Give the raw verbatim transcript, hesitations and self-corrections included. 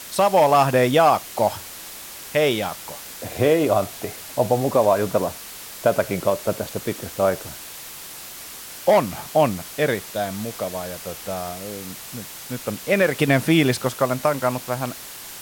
Savolahden Jaakko. Hei Jaakko. Hei Antti. Onpa mukavaa jutella tätäkin kautta tästä pitkästä aikaa. On, on. Erittäin mukavaa ja tota, nyt, nyt on energinen fiilis, koska olen tankannut vähän